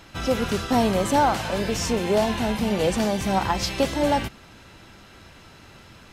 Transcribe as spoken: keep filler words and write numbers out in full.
케이브 디파인에서 엠비씨 위대한 탄생 예선에서 아쉽게 탈락.